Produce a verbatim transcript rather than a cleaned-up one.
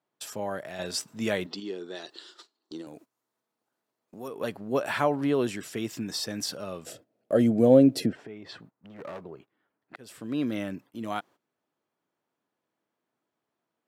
as far as the idea that, you know, what like what how real is your faith in the sense of, are you willing to face your ugly? Because for me, man, you know, I